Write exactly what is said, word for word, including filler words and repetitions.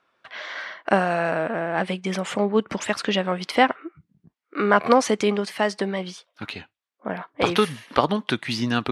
euh, avec des enfants ou autres pour faire ce que j'avais envie de faire. Maintenant, c'était une autre phase de ma vie. Ok. Voilà. Pardon, et... pardon de te cuisiner un peu